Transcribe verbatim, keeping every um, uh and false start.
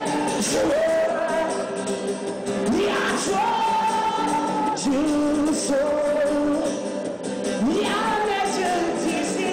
You so